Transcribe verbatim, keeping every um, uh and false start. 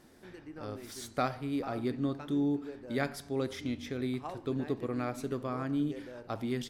vztahy a jednotu, jak společně čelit tomuto pronásledování a věřit,